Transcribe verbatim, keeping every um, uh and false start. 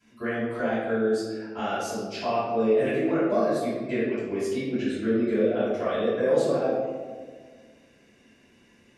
graham crackers, uh, some chocolate, and if you want it buzzed, you can get it with whiskey, which is really good, I've tried it. They also have